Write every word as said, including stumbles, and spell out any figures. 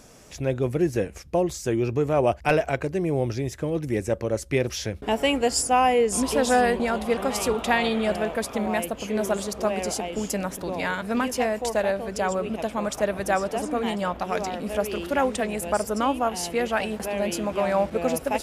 Cznego w Rydze w Polsce już bywała, ale Akademię Łomżyńską odwiedza po raz pierwszy. Myślę, że nie od wielkości uczelni, nie od wielkości miasta powinno zależeć to, gdzie się pójdzie na studia. Wy macie cztery wydziały, my też mamy cztery wydziały, to zupełnie nie o to chodzi. Infrastruktura uczelni jest bardzo nowa, świeża i studenci mogą ją wykorzystywać.